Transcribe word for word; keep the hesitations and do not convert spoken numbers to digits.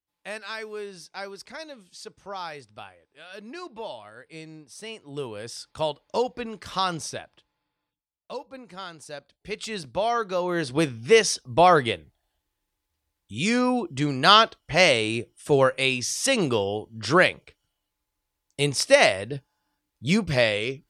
And I was I was kind of surprised by it. A new bar in Saint Louis called Open Concept. Open Concept pitches bar goers with this bargain. You do not pay for a single drink. Instead, you pay